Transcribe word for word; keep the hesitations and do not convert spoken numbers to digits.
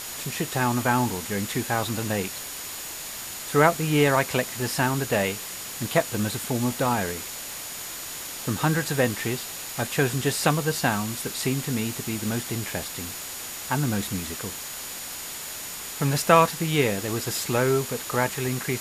from Shittown of Oundle during two thousand eight. Throughout the year I collected a sound a day and kept them as a form of diary. From hundreds of entries, I've chosen just some of the sounds that seem to me to be the most interesting and the most musical. From the start of the year there was a slow but gradual increase